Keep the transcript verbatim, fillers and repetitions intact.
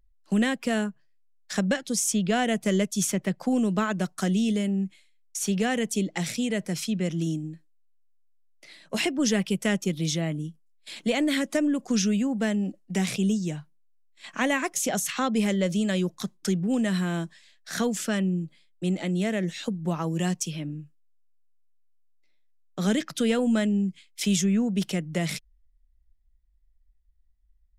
هناك خبأت السيجارة التي ستكون بعد قليل سيجارتي الأخيرة في برلين. أحب جاكيتات الرجال لأنها تملك جيوباً داخلية، على عكس أصحابها الذين يقطبونها خوفاً من أن يرى الحب عوراتهم. غرقت يوماً في جيوبك الداخلية